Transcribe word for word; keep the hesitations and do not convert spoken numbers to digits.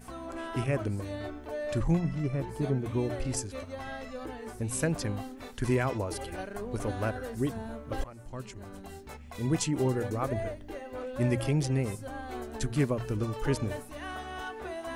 He had the man, to whom he had given the gold pieces found, and sent him to the outlaws' camp with a letter written upon parchment, in which he ordered Robin Hood, in the king's name, to give up the little prisoner